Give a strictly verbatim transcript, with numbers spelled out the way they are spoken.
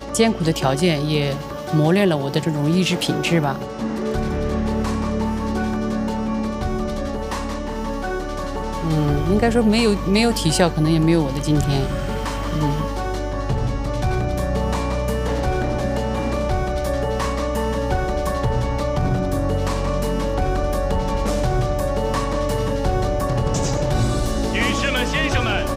艰苦的条件也磨练了我的这种意志品质吧。嗯，应该说没有没有体校，可能也没有我的今天。嗯。